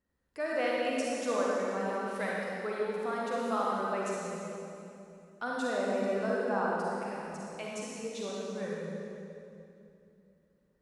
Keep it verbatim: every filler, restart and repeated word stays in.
Go then into the drawing room, my young friend, where you will find your father awaiting you. Andrea made a low bow to the Count and entered the adjoining room.